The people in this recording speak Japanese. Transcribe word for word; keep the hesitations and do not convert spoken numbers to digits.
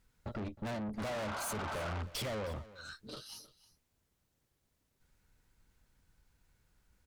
なんか長くするから嫌いよ。